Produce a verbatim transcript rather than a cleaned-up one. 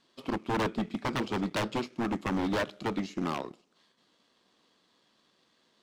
Estructura típica dels habitatges plurifamiliars tradicionals.